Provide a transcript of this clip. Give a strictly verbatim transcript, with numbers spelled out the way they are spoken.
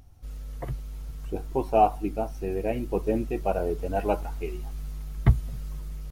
Su esposa África se verá impotente para detener la tragedia.